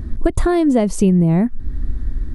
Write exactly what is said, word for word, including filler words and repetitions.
What times I've seen there.